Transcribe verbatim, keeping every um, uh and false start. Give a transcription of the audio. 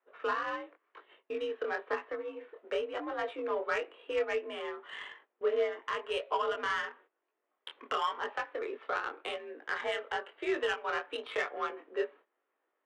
fly, you need some accessories, baby, I'm going to let you know right here, right now, where I get all of my bomb accessories from. And I have a few that I'm going to feature on this